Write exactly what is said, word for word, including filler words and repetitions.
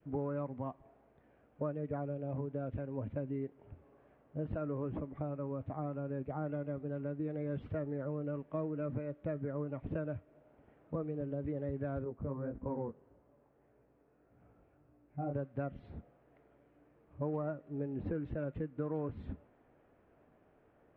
ويرضى، وأن يجعلنا هداة مهتدين. نسأله سبحانه وتعالى أن يجعلنا من الذين يستمعون القول فيتبعون أحسنه، ومن الذين إذا ذكروا يذكرون. هذا الدرس هو من سلسلة الدروس